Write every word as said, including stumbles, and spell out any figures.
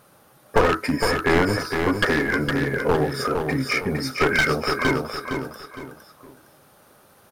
Participants occasionally also teach in special schools.